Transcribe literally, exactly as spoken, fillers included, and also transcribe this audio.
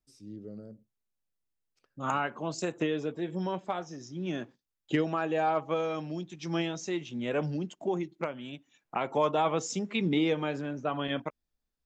possível, né? Ah, com certeza. Teve uma fasezinha que eu malhava muito de manhã cedinho. Era muito corrido para mim. Acordava cinco e meia, mais ou menos, da manhã para